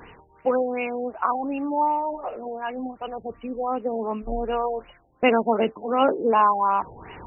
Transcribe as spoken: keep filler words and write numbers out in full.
Pues ahora mismo eh, hay un montón de efectivos de bomberos, pero sobre todo la